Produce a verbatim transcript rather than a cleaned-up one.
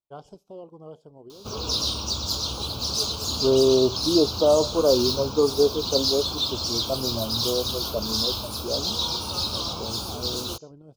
¿Has estado alguna vez en Oviedo? Pues sí, he estado por ahí unas dos veces tal vez porque estuve caminando en el Camino de Santiago. Entonces, ¿el Camino de